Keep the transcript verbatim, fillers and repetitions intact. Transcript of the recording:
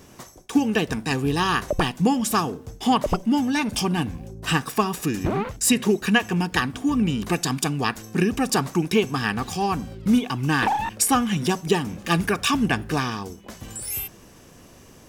ท่วงได้ตั้งแต่เวลาแปดโมงเช้าฮอดหกโมงแลงเท่านั้นหากฝ่าฝืนสิถูกคณะกรรมการท่วงหนี้ประจำจังหวัดหรือประจำกรุงเทพมหานครมีอำนาจสั่งให้ยับยั้งการกระทำดังกล่าว